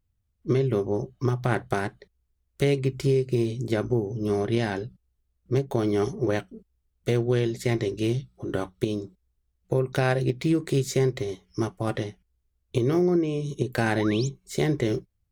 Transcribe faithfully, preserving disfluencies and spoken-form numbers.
me lobo mapat pat pe gitye ki jabu nyo ryal me konyo wek pe wel centegi odok piny. Pol kare gitiyo ki cente mapote. Inongo ni i kare ni cente